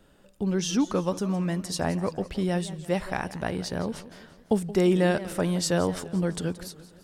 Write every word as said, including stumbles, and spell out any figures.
onderzoeken wat de momenten zijn waarop je juist weggaat bij jezelf of delen van jezelf onderdrukt